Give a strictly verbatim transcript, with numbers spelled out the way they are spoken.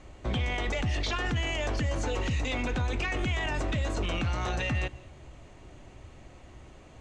В небе шальные птицы, им бы только не разбиться.